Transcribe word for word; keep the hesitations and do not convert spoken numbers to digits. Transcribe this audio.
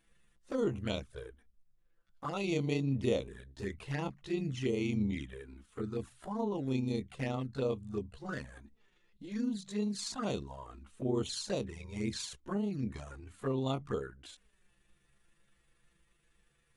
Third method. I am indebted to Captain J. Meaden for the following account of the plan used in Cylon for setting a spring gun for leopards.